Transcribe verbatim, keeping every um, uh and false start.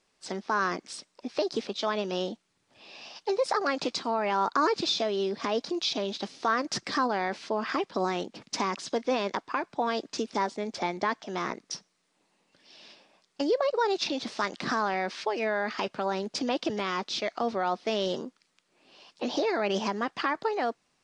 and fonts, and thank you for joining me. In this online tutorial, I'd like to show you how you can change the font color for hyperlink text within a PowerPoint two thousand ten document. And you might want to change the font color for your hyperlink to make it match your overall theme. And here I already have my PowerPoint open,